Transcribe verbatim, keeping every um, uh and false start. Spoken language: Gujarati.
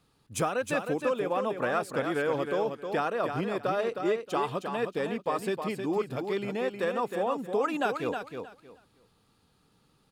જ્યારે તે ફોટો લેવાનો પ્રયાસ કરી રહ્યો હતો, ત્યારે અભિનેતાએ એક ચાહકને તેની પાસેથી દૂર ધકેલીને તેનો ફોન તોડી નાખ્યો.